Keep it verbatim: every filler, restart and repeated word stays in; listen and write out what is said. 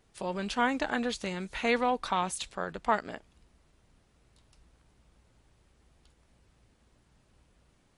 when trying to understand payroll cost per department.